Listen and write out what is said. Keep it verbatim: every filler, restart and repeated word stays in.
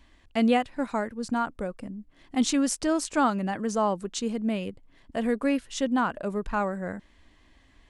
And yet her heart was not broken, and she was still strong in that resolve which she had made, that her grief should not overpower her.